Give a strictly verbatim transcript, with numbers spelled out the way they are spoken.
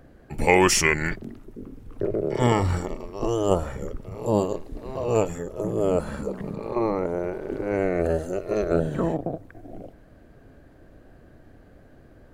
Potion.